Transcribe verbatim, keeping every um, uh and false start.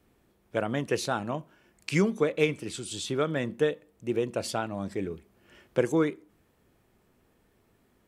veramente sano, chiunque entri successivamente diventa sano anche lui. Per cui